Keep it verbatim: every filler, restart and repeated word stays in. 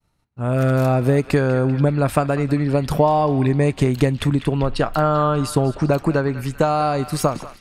Euh, avec euh, ou même la fin d'année deux mille vingt-trois où les mecs ils gagnent tous les tournois tier un, ils sont au coude à coude avec Vita et tout ça quoi.